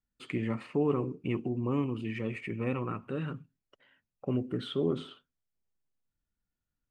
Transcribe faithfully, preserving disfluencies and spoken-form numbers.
que já foram e humanos e já estiveram na Terra, como pessoas,